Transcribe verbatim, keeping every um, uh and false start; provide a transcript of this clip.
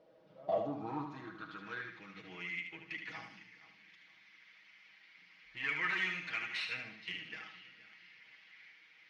അത് വീർത്തിയിട്ട് ചുമരിൽ കൊണ്ടുപോയി ഒട്ടിക്കാം. എവിടെയും കണക്ഷൻ ഇല്ല.